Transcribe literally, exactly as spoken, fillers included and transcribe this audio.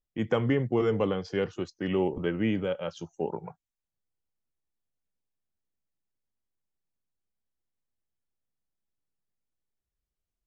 y también pueden balancear su estilo de vida a su forma.